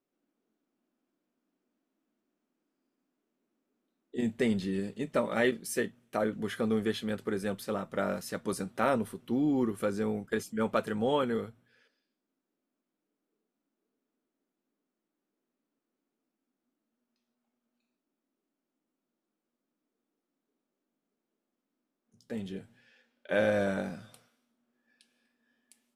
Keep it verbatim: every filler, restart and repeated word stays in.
Entendi. Então, aí você está buscando um investimento, por exemplo, sei lá, para se aposentar no futuro, fazer um crescimento, um patrimônio. Entendi. É,